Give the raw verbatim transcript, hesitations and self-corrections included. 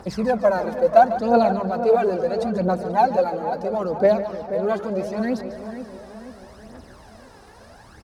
y sirve para respetar todas las normativas del derecho internacional, de la normativa europea, en unas condiciones